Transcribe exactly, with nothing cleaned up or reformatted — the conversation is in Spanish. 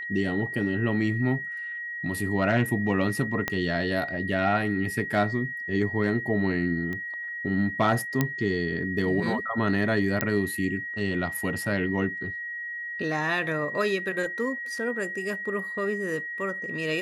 digamos que no es lo mismo como si jugaras el fútbol once porque ya, ya, ya en ese caso ellos juegan como en un pasto que de una u Ujú. otra manera ayuda a reducir eh, la fuerza del golpe. Claro. Oye, pero tú solo practicas puros hobbies de deporte. Mira,